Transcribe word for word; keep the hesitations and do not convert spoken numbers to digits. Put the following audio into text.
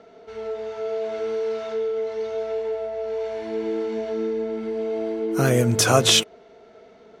I am touched